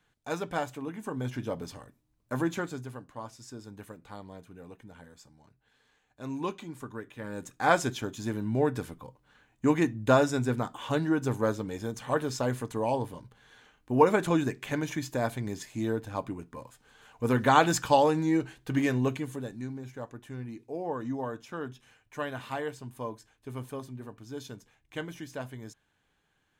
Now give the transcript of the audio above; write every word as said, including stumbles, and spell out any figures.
As a pastor, looking for a ministry job is hard. Every church has different processes and different timelines when they're looking to hire someone. And looking for great candidates as a church is even more difficult. You'll get dozens, if not hundreds of resumes, and it's hard to cipher through all of them. But what if I told you that Chemistry Staffing is here to help you with both? Whether God is calling you to begin looking for that new ministry opportunity, or you are a church trying to hire some folks to fulfill some different positions, Chemistry Staffing is.